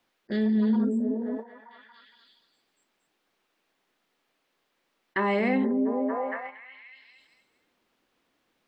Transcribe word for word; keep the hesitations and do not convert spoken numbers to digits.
Uhum. Ah, é?